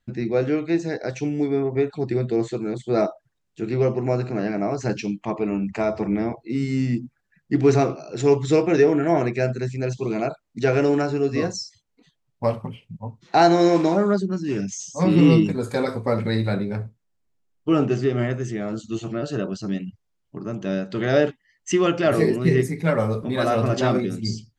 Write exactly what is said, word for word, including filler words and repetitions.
Igual yo creo que se ha hecho un muy buen papel, como te digo, en todos los torneos. O sea, yo creo que igual por más de que no haya ganado, se ha hecho un papel en cada torneo. Y, y pues a- solo, solo perdió uno, ¿no? Ahora le quedan tres finales por ganar. Ya ganó una hace unos Dos. días. ¿Cuál, cuál? No, Ah, no, no, no ganó una hace unos días. no, solo que Sí. les queda la Copa del Rey y la Liga. Bueno, antes, imagínate, si ganan esos dos torneos, sería pues también importante. A ver, tocaría ver. Sí, igual, Es claro, que, es uno que, es dice, que, claro, miras comparada al con la otro lado y sí, Champions.